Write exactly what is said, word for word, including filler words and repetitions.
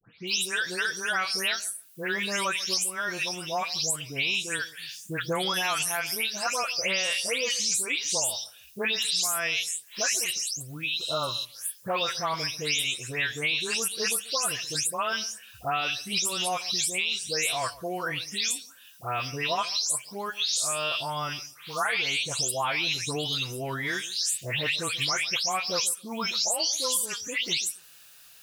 See, they're, they're, they're out there. They're in there like somewhere. They've only lost one game. They're they're going out and having games. How about uh, A S U baseball? Finished my second week of color commentating their games. It was it was fun. It's been fun. Uh, the team's only lost two games. They are four and two. Um, they lost, of course, uh, on Friday to Hawaii and the Golden Warriors, and head coach Mike Capato, who was also their pitching